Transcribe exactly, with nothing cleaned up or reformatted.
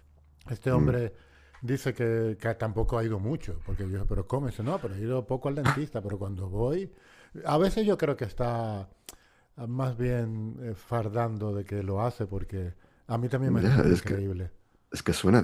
Este hombre mm. dice que, que tampoco ha ido mucho, porque yo, pero ¿cómo? Dice, no, pero he ido poco al dentista, pero cuando voy... A veces yo creo que está más bien eh, fardando de que lo hace, porque a mí también me parece increíble. Que, es que suena,